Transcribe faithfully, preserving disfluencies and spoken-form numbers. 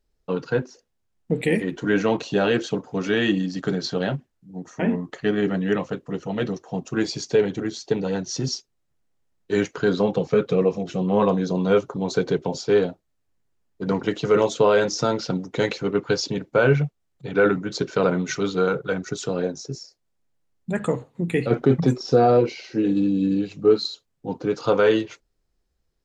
la retraite. Ok. Et tous les gens qui arrivent sur le projet, ils y connaissent rien. Donc, il Ouais. faut créer des manuels en fait pour les former. Donc, je prends tous les systèmes et tous les systèmes d'Ariane six et je présente en fait euh, leur fonctionnement, leur mise en œuvre, comment ça a été pensé. Et donc, l'équivalent sur Ariane cinq, c'est un bouquin qui fait à peu près six mille pages. Et là, le but, c'est de faire la même chose, euh, la même chose sur Ariane six. D'accord. Ok. À côté de ça, je suis, je bosse en télétravail.